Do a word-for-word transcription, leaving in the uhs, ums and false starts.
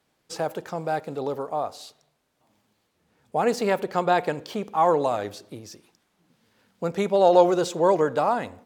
have to come back and deliver us? Why does he have to come back and keep our lives easy when people all over this world are dying?